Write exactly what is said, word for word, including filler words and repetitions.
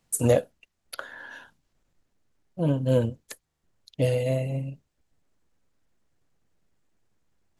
ね。うんうん。ええ